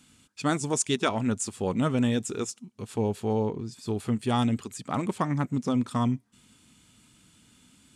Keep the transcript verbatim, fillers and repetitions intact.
Ich meine, sowas geht ja auch nicht sofort, ne? Wenn er jetzt erst vor, vor so fünf Jahren im Prinzip angefangen hat mit seinem Kram.